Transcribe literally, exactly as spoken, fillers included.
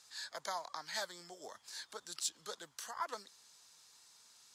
about um, having more. But the, but the problem